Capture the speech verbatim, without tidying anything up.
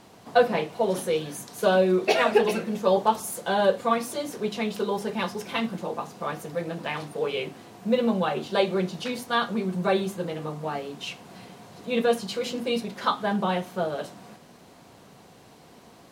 Okay, policies. So council doesn't control bus uh, prices. We changed the law so councils can control bus prices and bring them down for you. Minimum wage. Labour introduced that. We would raise the minimum wage. University tuition fees, we'd cut them by a third.